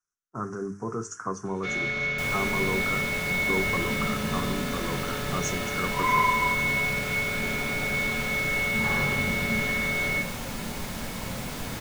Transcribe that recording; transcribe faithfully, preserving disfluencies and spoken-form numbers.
And in Buddhist cosmology, Kamaloka, Rupaloka, Arupaloka as interpreted.